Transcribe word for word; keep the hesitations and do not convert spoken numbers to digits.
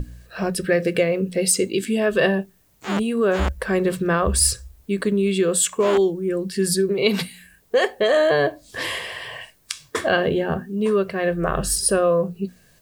how to play the game. They said if you have a newer kind of mouse, you can use your scroll wheel to zoom in. uh, yeah, newer kind of mouse. So you